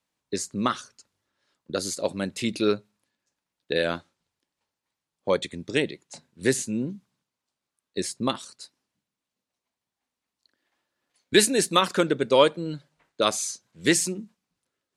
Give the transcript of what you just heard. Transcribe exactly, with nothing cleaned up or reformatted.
ist Macht. Und das ist auch mein Titel der heutigen Predigt. Wissen ist Macht. Wissen ist Macht könnte bedeuten, dass Wissen